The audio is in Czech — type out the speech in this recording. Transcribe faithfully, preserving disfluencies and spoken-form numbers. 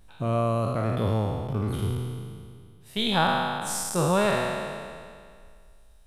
tady toho produsu. Fíha, z toho je